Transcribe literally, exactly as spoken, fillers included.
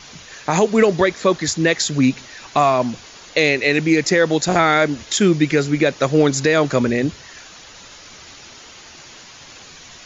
I hope we don't break focus next week. Um, and, and it'd be a terrible time, too, because we got the Horns Down coming in.